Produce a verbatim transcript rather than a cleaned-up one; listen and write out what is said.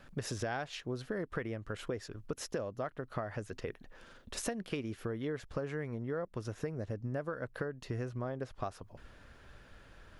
Missus Ashe was very pretty and persuasive, but still Doctor Carr hesitated. To send Katie for a year's pleasuring in Europe was a thing that had never occurred to his mind as possible.